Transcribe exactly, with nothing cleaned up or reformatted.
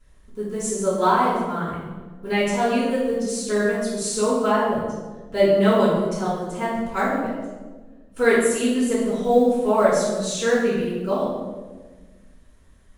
That this is a lie of mine, when I tell you that the disturbance was so violent that no one could tell the tenth part of it, for it seemed as if the whole forest must surely be engulfed.